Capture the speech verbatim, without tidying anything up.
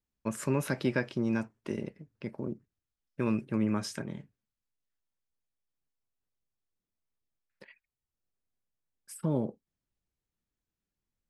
まあその先が気になって結構読ん、読みましたね。そう。